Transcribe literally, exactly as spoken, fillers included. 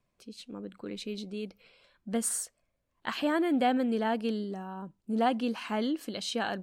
تيش ما بتقولي شيء جديد، بس أحيانا دائما نلاقي نلاقي الحل في الأشياء